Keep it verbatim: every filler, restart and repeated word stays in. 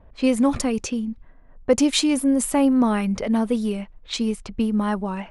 She is not eighteen, but if she is in the same mind another year, she is to be my wife.